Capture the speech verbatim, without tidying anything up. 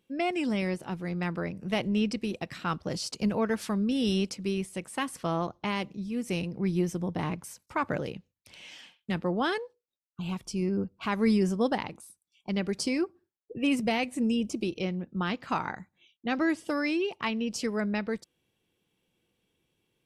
many layers of remembering that need to be accomplished in order for me to be successful at using reusable bags properly. Number one, I have to have reusable bags. And number two, these bags need to be in my car. Number three, I need to remember to